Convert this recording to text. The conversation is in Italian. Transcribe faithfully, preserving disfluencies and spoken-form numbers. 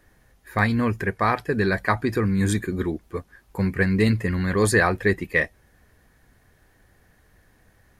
Fa inoltre parte della Capitol Music Group, comprendente numerose altre etichette.